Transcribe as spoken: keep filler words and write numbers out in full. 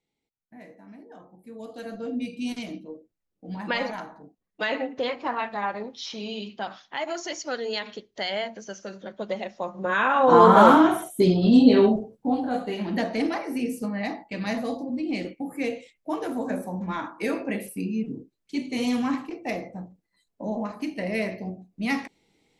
É, tá melhor, porque o outro era dois mil e quinhentos, o mais Mas, barato. mas não tem aquela garantia e tal. Aí vocês foram em arquiteto, essas coisas para poder reformar ou não? Ah, sim, eu contratei, ainda tem mais isso, né? Porque é mais outro dinheiro. Porque quando eu vou reformar, eu prefiro que tenha um arquiteta ou um arquiteto. Minha